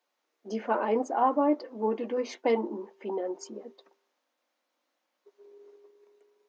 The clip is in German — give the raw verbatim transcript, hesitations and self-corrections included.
Die Vereinsarbeit wurde durch Spenden finanziert.